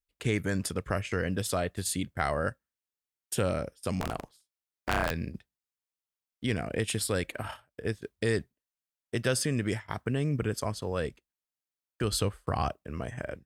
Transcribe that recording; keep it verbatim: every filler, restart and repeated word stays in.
cave into the pressure and decide to cede power to someone else. And, you know, it's just like, uh, it, it, it does seem to be happening, but it's also like, feels so fraught in my head.